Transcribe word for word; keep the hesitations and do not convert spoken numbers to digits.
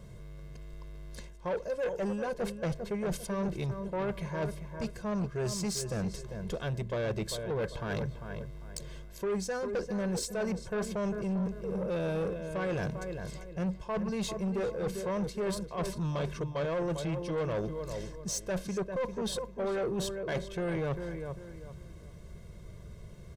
However, a lot of bacteria found in pork have become resistant to antibiotics over time. For example, in a study performed in uh, Thailand and published in the uh, Frontiers of Microbiology journal, Staphylococcus aureus bacteria